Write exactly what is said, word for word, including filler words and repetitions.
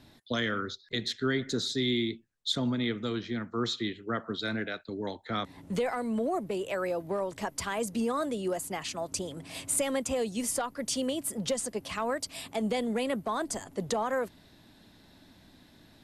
players. It's great to see so many of those universities represented at the World Cup. There are more Bay Area World Cup ties beyond the U S national team. San Mateo youth soccer teammates Jessica Cowart and then Reina Bonta, the daughter of